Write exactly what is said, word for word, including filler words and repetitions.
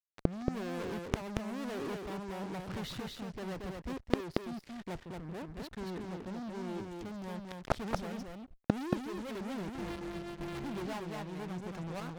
et parmi la fraîcheur qu'ils peuvent apporter, et aussi la profondeur, parce que notamment des scènes qui résonnent. Oui, je dirais le mien, déjà on est arrivé dans cet endroit,